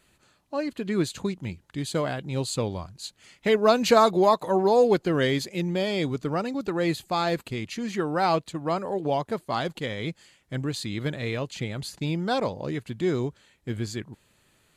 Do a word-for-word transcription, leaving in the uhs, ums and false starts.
All you have to do is tweet me. Do so at Neil Solondz. Hey, run, jog, walk, or roll with the Rays in May with the Running with the Rays five K. Choose your route to run or walk a five K and receive an A L Champs theme medal. All you have to do is visit